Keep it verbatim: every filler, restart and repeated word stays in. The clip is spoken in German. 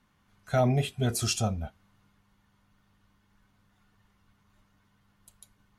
kam nicht mehr zustande.